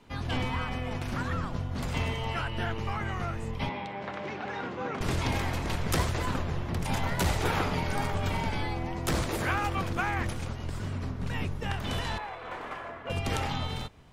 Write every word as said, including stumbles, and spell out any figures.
Goddamn murderers! Grab them back! Make them pay!